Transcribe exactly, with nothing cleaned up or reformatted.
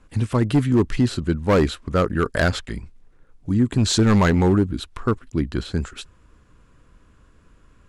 And if I give you a piece of advice without your asking, will you consider my motive is perfectly disinterested?